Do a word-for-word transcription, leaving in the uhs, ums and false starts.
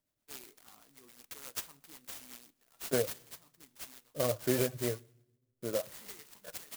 对，啊，随身听，是的。